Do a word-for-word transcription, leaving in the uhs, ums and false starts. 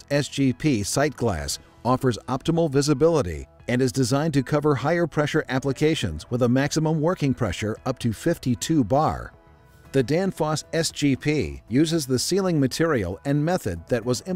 S G P sight glass offers optimal visibility and is designed to cover higher pressure applications with a maximum working pressure up to fifty-two bar. The Danfoss S G P uses the sealing material and method that was implemented